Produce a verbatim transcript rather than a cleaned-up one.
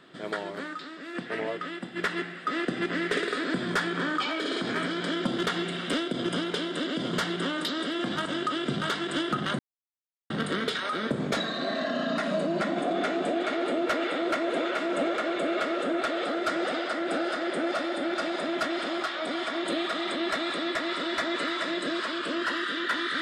M R. M R.